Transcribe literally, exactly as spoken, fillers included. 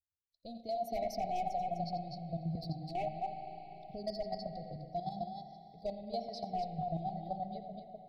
Então, selecionados organizações de plano regional, planejamento metropolitano, economia regional urbana, economia